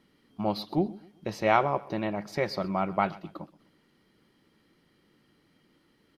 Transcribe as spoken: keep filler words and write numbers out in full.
Moscú deseaba obtener acceso al mar Báltico.